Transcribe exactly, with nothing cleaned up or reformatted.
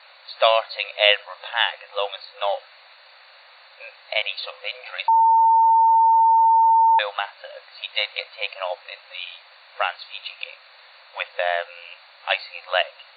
starting Edinburgh Pack, as long as it's not any sort of injuries. It will matter, because he did get taken off in the France-Fiji game with um, icing his leg.